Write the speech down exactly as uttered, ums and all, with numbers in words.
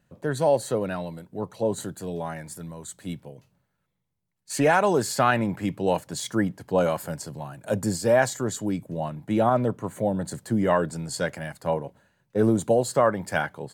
There's also an element. We're closer to the Lions than most people. Seattle is signing people off the street to play offensive line. A disastrous week one, beyond their performance of two yards in the second half total. They lose both starting tackles.